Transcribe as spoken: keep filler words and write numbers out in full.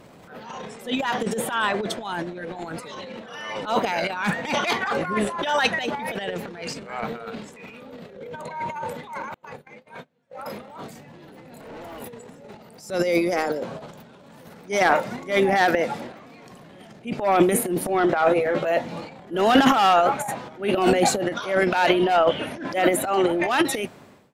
So you have to decide which one you're going to. Okay, all right. Y'all like, thank you for that information. So there you have it. Yeah, there you have it. People are misinformed out here, but knowing the hogs, we're going to make sure that everybody know that it's only one ticket.